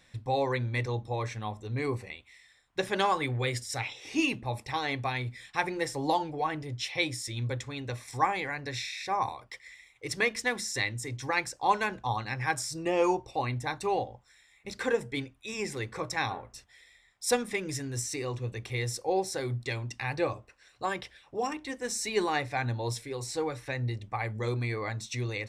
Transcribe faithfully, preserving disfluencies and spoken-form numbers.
boring middle portion of the movie. The finale wastes a heap of time by having this long-winded chase scene between the Friar and a shark. It makes no sense, it drags on and on and has no point at all. It could have been easily cut out. Some things in the Sealed with a Kiss also don't add up. Like, why do the sea life animals feel so offended by Romeo and Juliet